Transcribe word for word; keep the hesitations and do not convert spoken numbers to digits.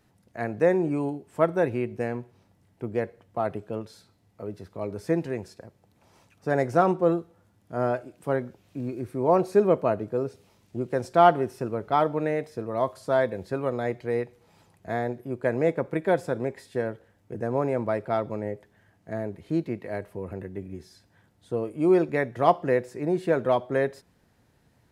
and then you further heat them to get particles, uh, which is called the sintering step. So, an example uh, for if you want silver particles, you can start with silver carbonate, silver oxide and silver nitrate, and you can make a precursor mixture with ammonium bicarbonate and heat it at four hundred degrees. So, you will get droplets, initial droplets